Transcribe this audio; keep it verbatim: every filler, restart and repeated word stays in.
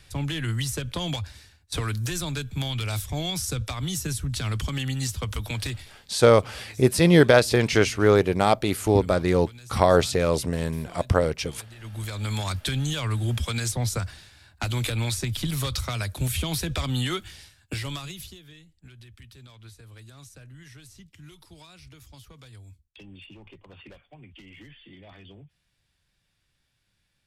Assemblée le huit septembre sur le désendettement de la France. Parmi ses soutiens, le Premier ministre peut compter. So it's in your best interest really to not be fooled by the old car salesman approach of le gouvernement à tenir. Le groupe Renaissance a, a donc annoncé qu'il votera la confiance et parmi eux, Jean-Marie Fievé, le député nord-de-Sévrien, salue, je cite, le courage de François Bayrou. C'est une décision qui est pas facile à prendre mais qui est juste et il a raison.